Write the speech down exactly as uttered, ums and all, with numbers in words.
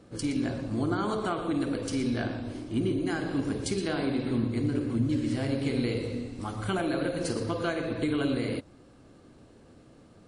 പറ്റിയില്ല, മൂന്നാമത്തെ ആൾക്കും ഇന്നെ പറ്റിയില്ല, ഇനി ഇന്നാർക്കും പറ്റില്ലായിരിക്കും എന്നൊരു കുഞ്ഞ് വിചാരിക്കല്ലേ. മക്കളല്ലേ, അവരൊക്കെ ചെറുപ്പക്കാരെ കുട്ടികളല്ലേ.